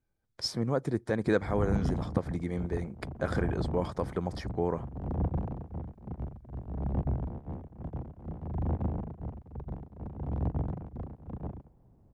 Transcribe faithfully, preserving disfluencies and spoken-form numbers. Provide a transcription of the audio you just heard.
بس من وقت للتاني كده بحاول انزل اخطف لي جيمين بينج، اخر الاسبوع اخطف لي ماتش كوره.